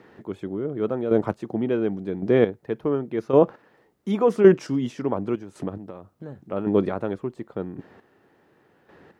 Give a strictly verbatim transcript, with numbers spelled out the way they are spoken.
것이고요. 여당 야당 같이 고민해야 되는 문제인데 대통령께서 이것을 주 이슈로 만들어 주셨으면 한다라는 네. 건 야당의 솔직한